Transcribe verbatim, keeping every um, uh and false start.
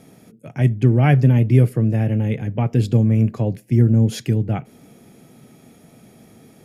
I derived an idea from that, and I, I bought this domain called fear no skill dot com.